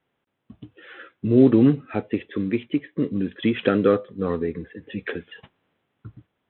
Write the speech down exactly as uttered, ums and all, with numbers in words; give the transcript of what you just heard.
Modum hat sich zum wichtigsten Industriestandort Norwegens entwickelt.